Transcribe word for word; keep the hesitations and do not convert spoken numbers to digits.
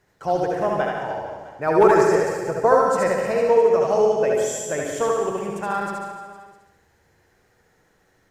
called the comeback call. Now what is this? The birds have came over the hole, they've, they've circled a few times.